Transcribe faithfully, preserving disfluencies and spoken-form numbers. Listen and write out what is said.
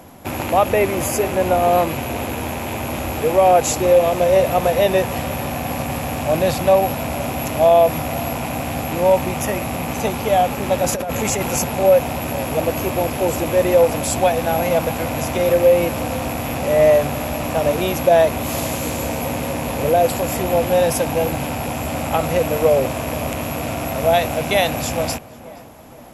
My baby's sitting in the um, garage still. I'm gonna I'm gonna end it on this note. Um, you all be take take care. Like I said, I appreciate the support. I'm gonna keep on posting videos. I'm sweating out here. I'm gonna drink this Gatorade and kind of ease back, relax for a few more minutes, and then I'm hitting the road. All right. Again, just want to